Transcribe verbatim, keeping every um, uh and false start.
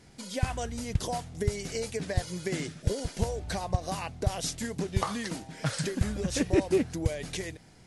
Jammerlige krop ved ikke hvad den ved. Ro på kammerat, der er styr på dit liv. Det lyder som om du er et kendt